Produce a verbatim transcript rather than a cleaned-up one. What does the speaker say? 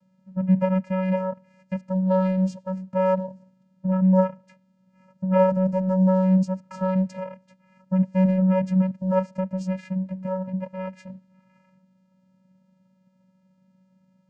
Let me meditate out if the lines of battle were marked, rather than the lines of contact when any regiment left their position to go into action.